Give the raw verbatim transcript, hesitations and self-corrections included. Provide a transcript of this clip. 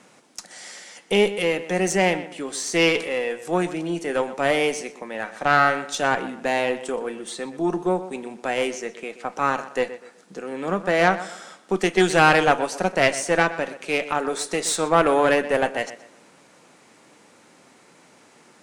E eh, per esempio se eh, voi venite da un paese come la Francia, il Belgio o il Lussemburgo, quindi un paese che fa parte dell'Unione Europea, potete usare la vostra tessera perché ha lo stesso valore della tessera